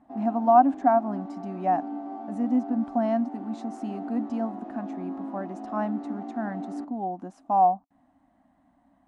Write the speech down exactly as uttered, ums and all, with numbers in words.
We have a lot of traveling to do yet, as it has been planned that we shall see a good deal of the country before it is time to return to school this fall.